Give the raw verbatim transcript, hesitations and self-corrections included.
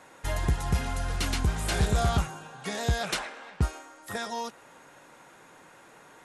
C'est la guerre, frérot.